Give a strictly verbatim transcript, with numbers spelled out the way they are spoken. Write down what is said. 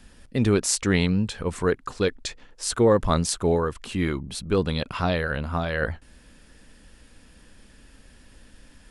Into it streamed, over it clicked, score upon score of cubes, building it higher and higher.